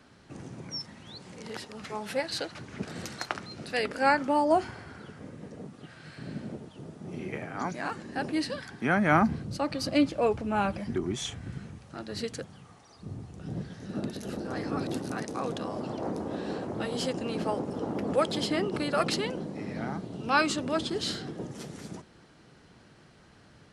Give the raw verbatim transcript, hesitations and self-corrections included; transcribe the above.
Deze is nog wel verser. Twee braakballen. Ja. Ja, heb je ze? Ja, ja. Zal ik er eens eentje openmaken? Doe eens. Nou, er zitten... Dat is vrij hard, vrij oud al. Maar hier zitten in ieder geval botjes in. Kun je dat ook zien? Ja. Muizenbotjes.